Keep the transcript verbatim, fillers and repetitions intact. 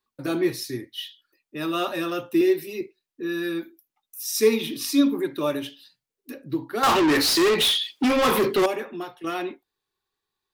da Mercedes. Ela, ela teve eh, seis, cinco vitórias do carro Mercedes e uma vitória McLaren